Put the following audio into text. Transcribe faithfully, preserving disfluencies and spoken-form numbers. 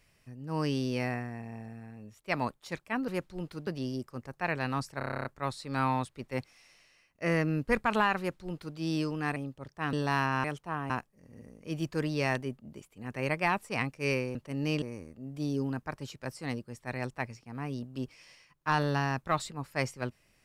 Noi, ehm, stiamo cercando vi appunto di contattare la nostra prossima ospite, ehm, per parlarvi appunto di una importante la realtà, ehm, editoria de destinata ai ragazzi e anche nel di una partecipazione di questa realtà che si chiama I B B I al prossimo festival